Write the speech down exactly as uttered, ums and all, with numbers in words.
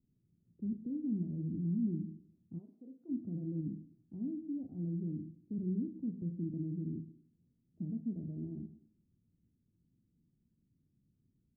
தூவும் மழையும் நானும் ஆர்ப்பரிக்கும் கடலும் அழகிய அலையும் ஒரு நீர்க்கூட்டு சிந்தனையில் சடசடவென